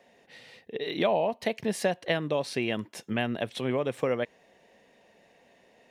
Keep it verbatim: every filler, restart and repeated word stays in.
Ja, tekniskt sett en dag sent, men eftersom vi var där förra veckan